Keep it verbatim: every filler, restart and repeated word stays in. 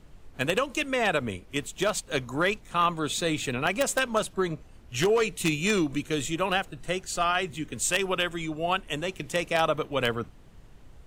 And they don't get mad at me. It's just a great conversation. And I guess that must bring joy to you because you don't have to take sides. You can say whatever you want, and they can take out of it whatever